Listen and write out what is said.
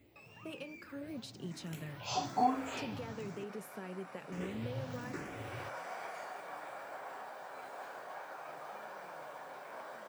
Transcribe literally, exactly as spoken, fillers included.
They encouraged each other. Together, they decided that when they arrived...